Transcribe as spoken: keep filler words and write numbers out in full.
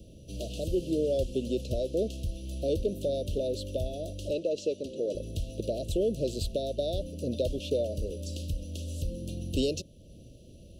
A hundred-year-old billiard table, open fireplace, bar and a second toilet. The bathroom has a spa bath and double shower heads. The